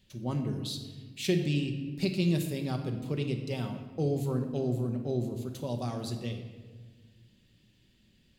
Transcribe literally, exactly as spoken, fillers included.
wonders should be picking a thing up and putting it down over and over and over for twelve hours a day.